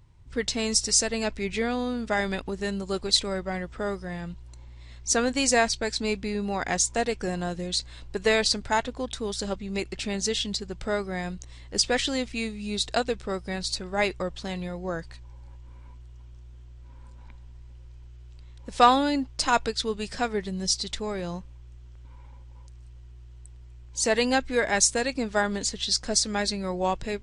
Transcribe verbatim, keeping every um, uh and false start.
pertains to setting up your journal environment within the Liquid StoryBinder program. Some of these aspects may be more aesthetic than others, but there are some practical tools to help you make the transition to the program, especially if you've used other programs to write or plan your work. The following topics will be covered in this tutorial. Setting up your aesthetic environment, such as customizing your wallpaper